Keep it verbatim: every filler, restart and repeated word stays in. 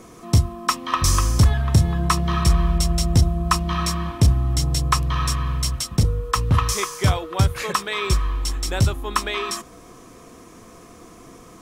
Here go one for me, another for me.